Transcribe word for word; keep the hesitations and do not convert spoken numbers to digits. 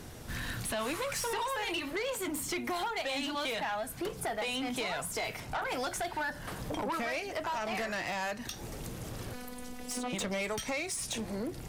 So we make so many reasons to go to Thank Angelo's you. Palace Pizza. That's Thank fantastic. You. All right, looks like we're, we're okay. Right about I'm there. gonna add some tomato paste. Mm-hmm.